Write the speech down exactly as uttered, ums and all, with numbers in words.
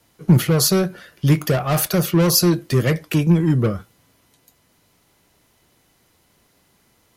Die Rückenflosse liegt der Afterflosse direkt gegenüber.